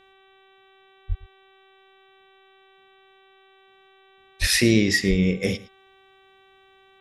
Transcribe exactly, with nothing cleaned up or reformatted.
Sí, sí, es